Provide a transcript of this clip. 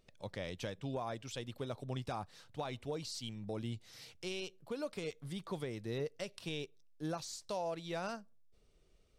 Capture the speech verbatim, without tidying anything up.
ok? Cioè tu hai, tu sei di quella comunità, tu hai i tuoi simboli, e quello che Vico vede è che la storia